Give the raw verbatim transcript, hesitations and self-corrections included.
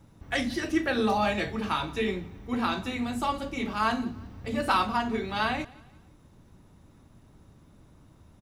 ไอ้เชี่ยที่เป็นรอยเนี่ยกูถามจริงกูถามจริงมันซ่อมสักกี่พันไอ้เชี่ยสามพันถึงไหม